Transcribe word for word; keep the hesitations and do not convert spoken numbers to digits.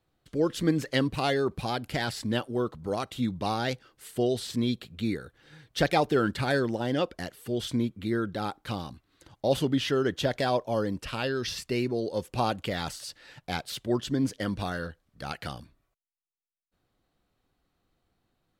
Sportsman's Empire Podcast Network, brought to you by Full Sneak Gear. Check out their entire lineup at full sneak gear dot com. Also be sure to check out our entire stable of podcasts at sportsmans empire dot com.